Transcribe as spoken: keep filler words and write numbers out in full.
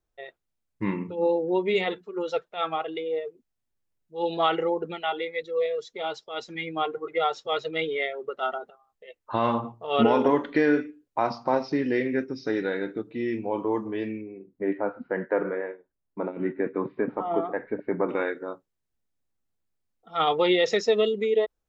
है, हम्म। तो वो भी हेल्पफुल हो सकता है हमारे लिए। वो माल रोड मनाली में जो है उसके आसपास में ही, माल रोड के आसपास में ही है, वो बता रहा था वहाँ पे। हाँ, और मॉल रोड के आसपास ही लेंगे तो सही रहेगा, क्योंकि मॉल रोड मेन मेरे ख्याल से सेंटर में है मनाली के, तो उससे सब कुछ हाँ एक्सेसिबल रहेगा। हाँ, वही एसेसेबल भी रहे,